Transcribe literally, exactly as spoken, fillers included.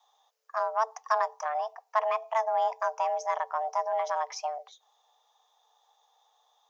El vot electrònic permet reduir el temps de recompte d'unes eleccions.